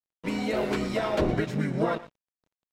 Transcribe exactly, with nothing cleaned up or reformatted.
We on, we on, bitch, we work.